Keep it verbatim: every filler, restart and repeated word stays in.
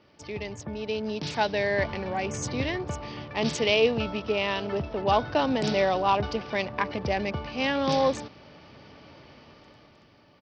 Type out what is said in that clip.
Students meeting each other and Rice students, and today we began with the welcome, and there are a lot of different academic panels.